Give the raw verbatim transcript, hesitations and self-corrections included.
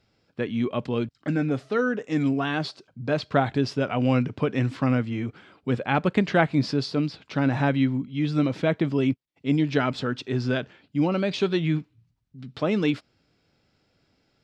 that you upload. And then the third and last best practice that I wanted to put in front of you with applicant tracking systems, trying to have you use them effectively in your job search, is that you want to make sure that you plainly